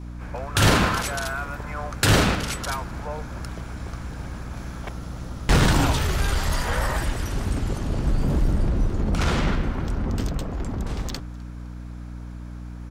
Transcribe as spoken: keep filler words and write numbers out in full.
Oneida Avenue, South Slope.